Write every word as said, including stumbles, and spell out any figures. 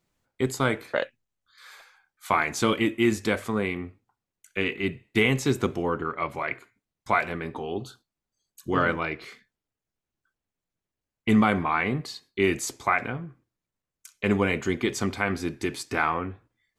It's like, Right. fine. So it is definitely, it, it dances the border of like platinum and gold, where I Mm-hmm. like, in my mind, it's platinum. And when I drink it, sometimes it dips down